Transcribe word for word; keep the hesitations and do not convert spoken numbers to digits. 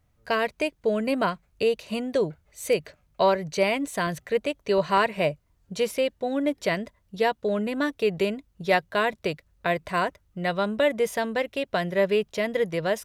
कार्तिक पूर्णिमा एक हिंदू, सिख और जैन सांस्कृतिक त्योहार है, जिसे पूर्णचंद या पूर्णिमा के दिन या कार्तिक अर्थात नवंबर दिसंबर के पंद्रहवें चंद्र दिवस